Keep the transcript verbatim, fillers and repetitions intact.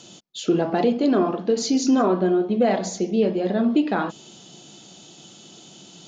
Sulla parete nord si snodano diverse vie di arrampicata